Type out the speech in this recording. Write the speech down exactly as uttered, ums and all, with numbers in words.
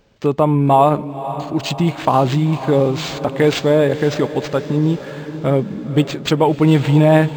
To tam má v určitých fázích také své jakési opodstatnění, byť třeba úplně v jiné